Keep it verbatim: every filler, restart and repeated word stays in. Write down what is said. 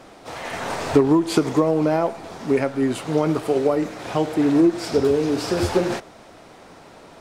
The roots have grown out. We have these wonderful white, healthy roots that are in the system.